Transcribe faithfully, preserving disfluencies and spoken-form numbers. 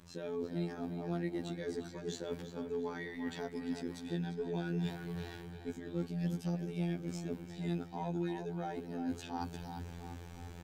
So anyhow, I wanted to get you guys a close-up of the wire you're tapping into. It's pin number one. If you're looking at the top of the amp, it's the pin all the way to the right in the top.